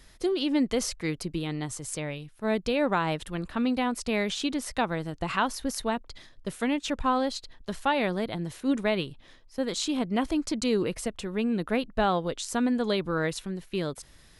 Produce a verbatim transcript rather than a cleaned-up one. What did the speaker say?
Soon even this grew to be unnecessary, for a day arrived when coming downstairs she discovered that the house was swept, the furniture polished, the fire lit, and the food ready, so that she had nothing to do except to ring the great bell which summoned the laborers from the fields.